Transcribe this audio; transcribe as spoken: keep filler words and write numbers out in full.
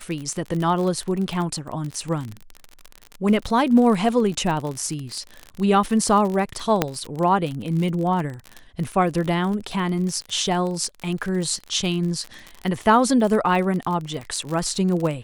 freeze that the Nautilus would encounter on its run. When it plied more heavily traveled seas, we often saw wrecked hulls rotting in mid-water, and farther down, cannons, shells, anchors, chains, and a thousand other iron objects rusting away